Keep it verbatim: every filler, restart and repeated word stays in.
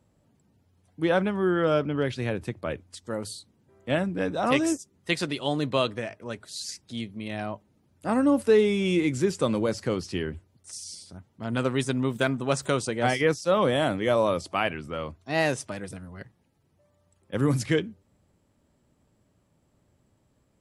We I've never uh, I've never actually had a tick bite. It's gross. Yeah, I don't ticks, think... ticks are the only bug that like skeeved me out. I don't know if they exist on the West Coast here. It's another reason to move down to the West Coast, I guess. I guess so. Yeah, they got a lot of spiders though. Eh, the spiders everywhere. Everyone's good.